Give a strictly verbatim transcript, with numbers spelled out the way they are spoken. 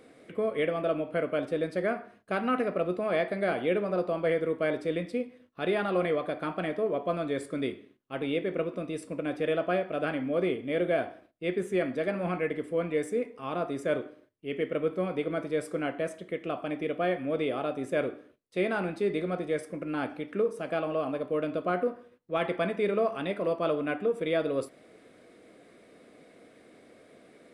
ఏడు వందల ముప్పై రూపాయలు చెల్లించగా కర్ణాటక ప్రభుత్వం ఏకంగా ఏడు వందల తొంభై ఐదు రూపాయలు చెల్లించి హర్యానాలోని ఒక కంపెనీతో ఒప్పందం చేసుకుంది. అటు ఏపీ ప్రభుత్వం తీసుకుంటున్న చర్యలపై ప్రధాని మోదీ నేరుగా ఏపీ సీఎం జగన్మోహన్ రెడ్డికి ఫోన్ చేసి ఆరా తీశారు. ఏపీ ప్రభుత్వం దిగుమతి చేసుకున్న టెస్ట్ కిట్ల పనితీరుపై మోదీ ఆరా తీశారు. చైనా నుంచి దిగుమతి చేసుకుంటున్న కిట్లు సకాలంలో అందకపోవడంతో పాటు వాటి పనితీరులో అనేక లోపాలు ఉన్నట్లు ఫిర్యాదులు వస్తున్నాయి.